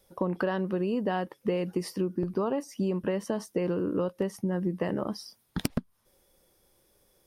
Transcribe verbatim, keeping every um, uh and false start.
con gran variedad de distribuidores y empresas de lotes navideños.